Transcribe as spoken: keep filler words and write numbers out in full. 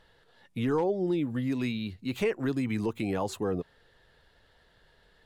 you're only really, you can't really be looking elsewhere in the